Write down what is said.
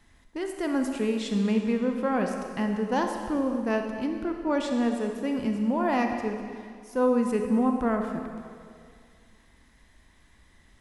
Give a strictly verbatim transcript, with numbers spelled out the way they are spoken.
This demonstration may be reversed and thus prove that in proportion as a thing is more active, so is it more perfect.